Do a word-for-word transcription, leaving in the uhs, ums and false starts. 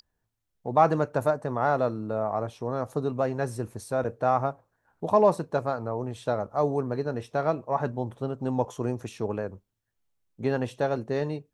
وبعد ما اتفقت معاه على ال- على الشغلانه، فضل بقى ينزل في السعر بتاعها. وخلاص اتفقنا ونشتغل. اول ما جينا نشتغل راحت بنطتين اتنين مكسورين في الشغلانه. جينا نشتغل تاني.